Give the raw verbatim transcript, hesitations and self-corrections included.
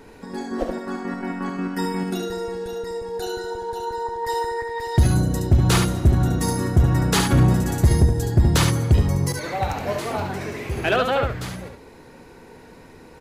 Hello sir.